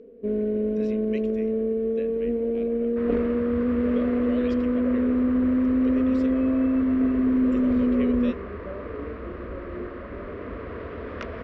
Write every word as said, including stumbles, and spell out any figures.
Does he make it to the end of April? I don't know. But progress keep up here. But they just said, you know, I'm okay with it.